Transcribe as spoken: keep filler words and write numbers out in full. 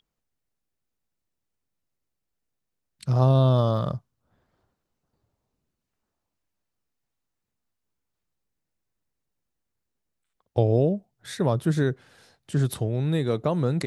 啊，哦，是吗？就是就是从那个肛门给